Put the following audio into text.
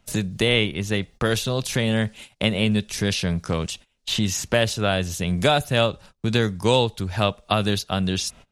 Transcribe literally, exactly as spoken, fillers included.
today is a personal trainer and a nutrition coach. She specializes in gut health with her goal to help others understand